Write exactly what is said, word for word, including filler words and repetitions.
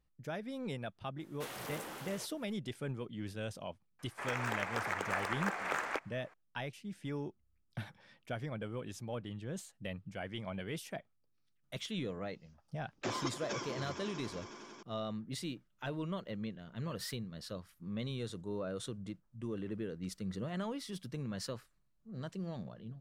Driving in a public road, there, there's so many different road users of different levels of driving that I actually feel driving on the road is more dangerous than driving on a racetrack. Actually, you're right. You know. Yeah. He's right. Okay, and I'll tell you this. Uh, um, you see, I will not admit, uh, I'm not a saint myself. Many years ago, I also did do a little bit of these things, you know, and I always used to think to myself, nothing wrong, what, you know.